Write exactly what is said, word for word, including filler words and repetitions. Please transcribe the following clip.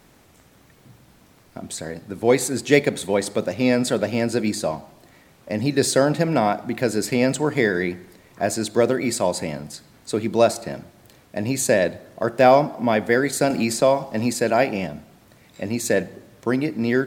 I'm sorry, the voice is Jacob's voice, but the hands are the hands of Esau. And he discerned him not, because his hands were hairy, as his brother Esau's hands. So he blessed him. And he said, Art thou my very son Esau? And he said, I am. And he said, Bring it near